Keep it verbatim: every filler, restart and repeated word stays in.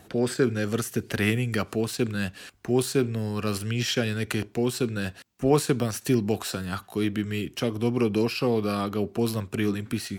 posebne vrste treninga, posebne, posebno razmišljanje, neke posebne, poseban stil boksanja koji bi mi čak dobro došao da ga upoznam prije olimpijskih